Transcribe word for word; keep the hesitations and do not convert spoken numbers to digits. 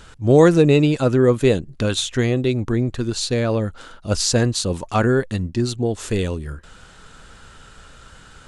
More than any other event does stranding bring to the sailor a sense of utter and dismal failure.